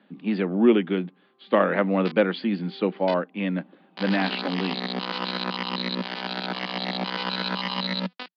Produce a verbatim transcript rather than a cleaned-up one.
He's a really good starter, having one of the better seasons so far in the National League.